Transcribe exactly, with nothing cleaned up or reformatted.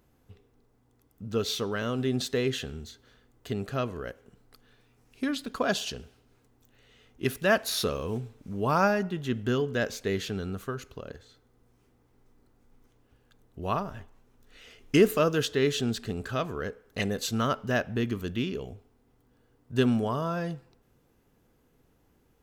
the surrounding stations can cover it. Here's the question. If that's so, why did you build that station in the first place? Why? If other stations can cover it and it's not that big of a deal, then why